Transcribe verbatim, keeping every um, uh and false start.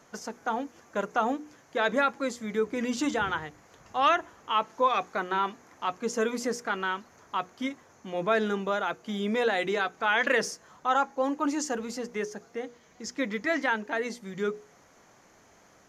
सकता हूँ करता हूँ कि अभी आपको इस वीडियो के नीचे जाना है और आपको आपका नाम, आपके सर्विसेज का नाम, आपकी मोबाइल नंबर, आपकी ईमेल आईडी, आपका एड्रेस और आप कौन कौन सी सर्विसेज दे सकते हैं इसकी डिटेल जानकारी इस वीडियो